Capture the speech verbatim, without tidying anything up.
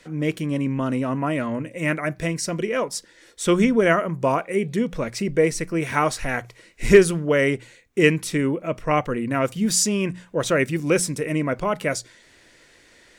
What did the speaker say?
making any money on my own, and I'm paying somebody else. So he went out and bought a duplex. He basically house hacked his way into a property. Now, if you've seen, or sorry, if you've listened to any of my podcasts,